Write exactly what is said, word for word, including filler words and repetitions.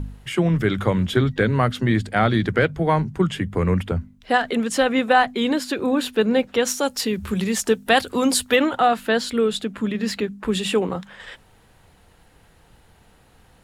Velkommen til Danmarks mest ærlige debatprogram, Politik på en onsdag. Her inviterer vi hver eneste uge spændende gæster til politisk debat uden spin og fastlåste politiske positioner.